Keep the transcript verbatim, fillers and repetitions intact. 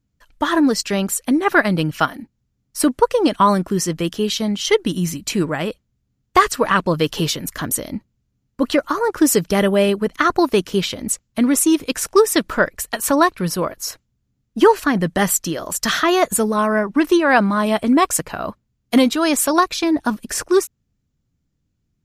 bottomless drinks, and never-ending fun. So booking an all-inclusive vacation should be easy too, right? That's where Apple Vacations comes in. Book your all-inclusive getaway with Apple Vacations and receive exclusive perks at select resorts. You'll find the best deals to Hyatt, Zilara, Riviera Maya in Mexico and enjoy a selection of exclusive